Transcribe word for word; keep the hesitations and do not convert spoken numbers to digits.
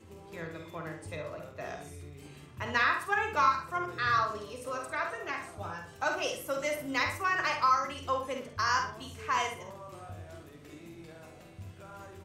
here in the corner too, like this. And that's what I got from Allie. So let's grab the next one. Okay, so this next one I already opened up because